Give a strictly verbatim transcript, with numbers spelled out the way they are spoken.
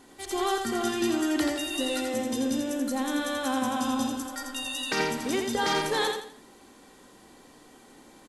It doesn't